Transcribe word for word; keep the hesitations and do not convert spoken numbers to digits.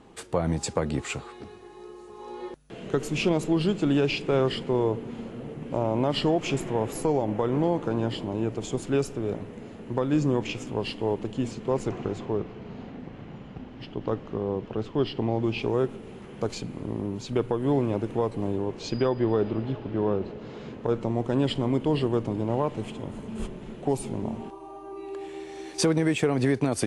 в память о погибших. Как священнослужитель я считаю, что а, наше общество в целом больно, конечно, и это все следствие болезни общества, что такие ситуации происходят, что так а, происходит, что молодой человек так себя повел неадекватно, и вот себя убивает, других убивают. Поэтому, конечно, мы тоже в этом виноваты, косвенно. Сегодня вечером в девятнадцать